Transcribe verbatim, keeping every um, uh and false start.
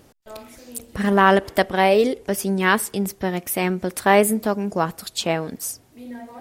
Per l'Alp da Breil basignass ins per exempel treis entochen quater tgauns.